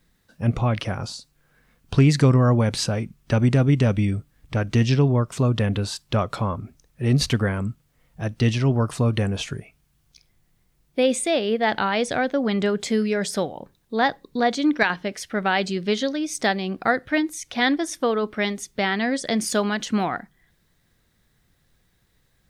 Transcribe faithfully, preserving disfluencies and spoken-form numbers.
and podcasts, please go to our website, w w w dot digital workflow dentist dot com, at Instagram at Digital Workflow Dentistry. They say that eyes are the window to your soul. Let Legend Graphics provide you visually stunning art prints, canvas photo prints, banners, and so much more.